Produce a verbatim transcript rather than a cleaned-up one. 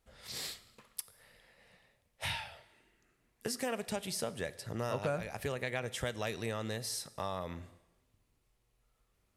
This is kind of a touchy subject. I'm not. Okay. I, I feel like I got to tread lightly on this. Um,